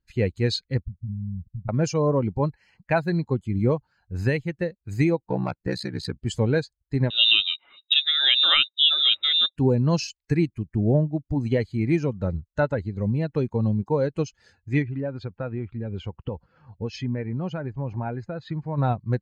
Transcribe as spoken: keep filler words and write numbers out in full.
ψηφιακές επικοινωνίες. Κατά μέσο όρο λοιπόν κάθε νοικοκυριό δέχεται δύο κόμμα τέσσερα επιστολές την του ενός τρίτου του όγκου που διαχειρίζονταν τα ταχυδρομεία το οικονομικό έτος δύο χιλιάδες επτά δύο χιλιάδες οκτώ. Ο σημερινός αριθμός μάλιστα, σύμφωνα με